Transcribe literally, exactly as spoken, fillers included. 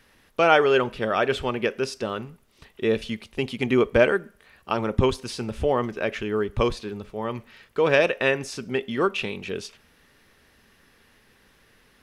But I really don't care. I just want to get this done. If you think you can do it better, I'm going to post this in the forum. It's actually already posted in the forum. Go ahead and submit your changes.